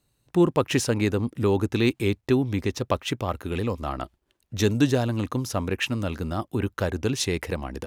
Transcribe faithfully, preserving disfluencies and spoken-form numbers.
മണിപ്പൂർ പക്ഷിസങ്കേതം ലോകത്തിലെ ഏറ്റവും മികച്ച പക്ഷി പാർക്കുകളിൽ ഒന്നാണ്, ജന്തുജാലങ്ങൾക്കും സംരക്ഷണം നൽകുന്ന ഒരു കരുതൽ ശേഖരമാണിത്.